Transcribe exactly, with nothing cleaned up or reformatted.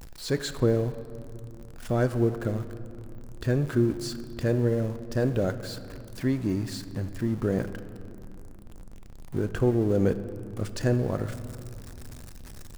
six quail, five woodcock, ten coots, ten rail, ten ducks, three geese, and three brant, with a total limit of ten waterfowl.